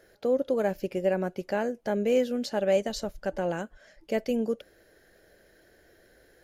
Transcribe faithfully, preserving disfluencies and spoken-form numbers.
corrector ortogràfic i gramatical també és un servei de Softcatalà que ha tingut